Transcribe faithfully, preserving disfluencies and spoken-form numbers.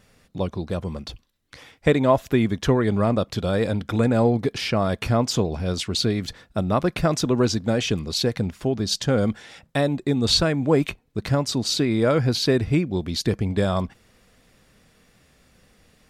local government. Heading off the Victorian Roundup today, and Glenelg Shire Council has received another councillor resignation, the second for this term, and in the same week, the council C E O has said he will be stepping down.